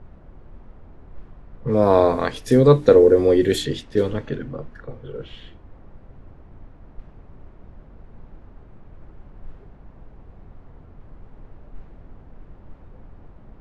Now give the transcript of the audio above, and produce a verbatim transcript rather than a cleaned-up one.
まあ、必要だったら俺もいるし、必要なければって感じだし。